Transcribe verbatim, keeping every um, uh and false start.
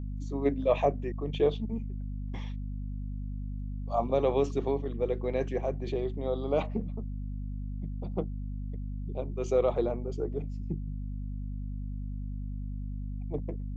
اسود لو حد يكون شافني. وعمال ابص فوق في البلكونات في حد شايفني ولا لا. الهندسة راح الهندسة جه.